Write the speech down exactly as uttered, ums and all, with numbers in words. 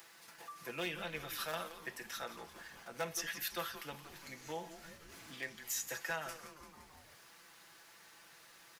ולא יראה לבבך ותתך לו. אדם צריך לפתוח את ליבו לצדקה.